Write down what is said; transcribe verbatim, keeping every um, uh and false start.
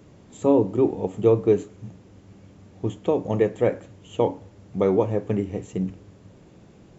saw a group of joggers who stopped on their tracks shocked by what happened they had seen